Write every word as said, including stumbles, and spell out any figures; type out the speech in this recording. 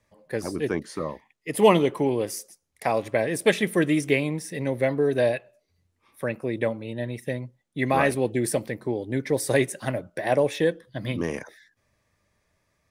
because I would it, think so. It's one of the coolest college basketball, especially for these games in November that frankly don't mean anything. You might right. as well do something cool. Neutral sites on a battleship. I mean, man,